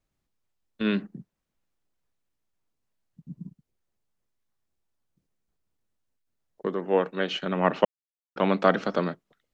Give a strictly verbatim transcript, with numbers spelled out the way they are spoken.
امم كود اوفوار ماشي، انا معرفها. طالما انت عارفها تمام.